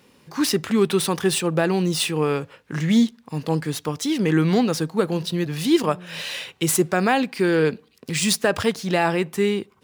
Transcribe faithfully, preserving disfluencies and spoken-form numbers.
Du coup, c'est plus auto-centré sur le ballon ni sur euh, lui en tant que sportif, mais le monde, d'un seul coup, a continué de vivre. Et c'est pas mal que, juste après qu'il a arrêté